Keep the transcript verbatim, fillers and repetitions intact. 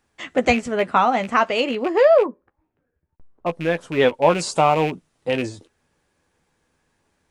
But thanks for the call and top eighty. Woohoo! Up next, we have Aristotle and his